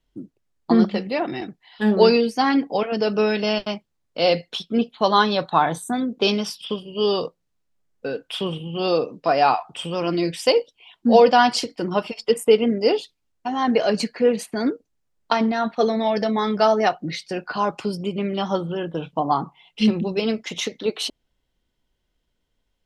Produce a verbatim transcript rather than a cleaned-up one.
Hı. Anlatabiliyor muyum? O Evet. yüzden orada böyle e, piknik falan yaparsın. Deniz tuzlu, e, tuzlu bayağı tuz oranı yüksek. Hı. Oradan çıktın, hafif de serindir. Hemen bir acıkırsın. Annem falan orada mangal yapmıştır. Karpuz dilimli hazırdır falan. Şimdi bu benim küçüklük